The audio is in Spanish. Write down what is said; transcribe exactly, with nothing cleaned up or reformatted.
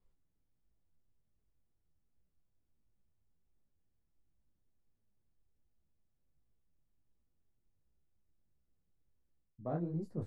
Vale, listo.